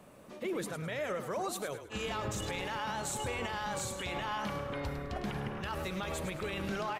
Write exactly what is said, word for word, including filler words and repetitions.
He was the mayor of Roseville. The old spinner, spinner, spinner. Nothing makes me grin like